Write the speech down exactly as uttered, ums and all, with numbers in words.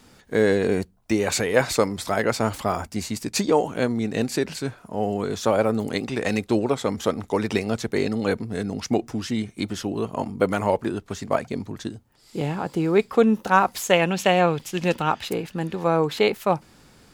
Øh, det er sager, som strækker sig fra de sidste ti år af min ansættelse, og øh, så er der nogle enkelte anekdoter, som sådan går lidt længere tilbage, nogle af dem, øh, nogle små pudsige episoder om, hvad man har oplevet på sin vej gennem politiet. Ja, og det er jo ikke kun drabssager. Nu sagde jeg jo tidligere drabschef, men du var jo chef for